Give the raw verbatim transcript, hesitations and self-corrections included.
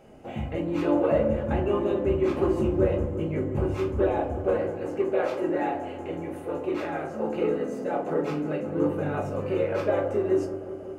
And you know what? I know that made your pussy wet and your pussy bad, but let's get back to that. And your fucking ass. Okay, let's stop hurting like real fast. Okay, I'm back to this.